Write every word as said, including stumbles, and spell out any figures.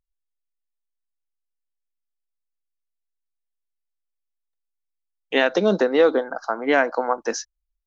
Mira, tengo entendido que en la familia hay como antecedentes